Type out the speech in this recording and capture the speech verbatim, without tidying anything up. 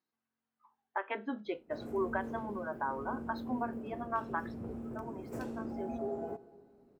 Aquests objectes col·locats damunt una taula es convertien en els màxims protagonistes dels seus jocs.